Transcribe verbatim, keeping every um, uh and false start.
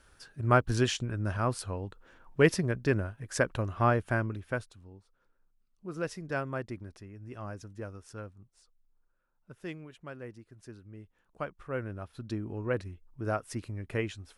In my position in the household, waiting at dinner, except on high family festivals, was letting down my dignity in the eyes of the other servants, a thing which my lady considered me quite prone enough to do already, without seeking occasions